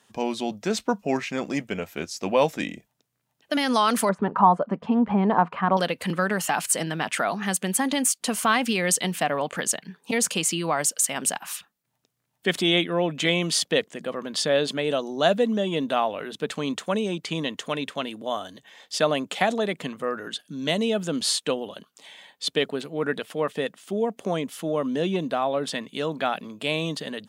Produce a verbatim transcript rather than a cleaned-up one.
The proposal disproportionately benefits the wealthy. The man law enforcement calls the kingpin of catalytic converter thefts in the metro has been sentenced to five years in federal prison. Here's K C U R's Sam Zeff. fifty-eight-year-old James Spick, the government says, made eleven million dollars between twenty eighteen and twenty twenty-one selling catalytic converters, many of them stolen. Spick was ordered to forfeit four point four million dollars in ill-gotten gains and a